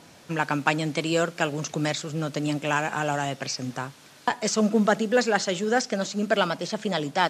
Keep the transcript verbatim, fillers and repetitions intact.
amb la campanya anterior que alguns comerços no tenien clar a l'hora de presentar. Són compatibles les ajudes que no siguin per la mateixa finalitat.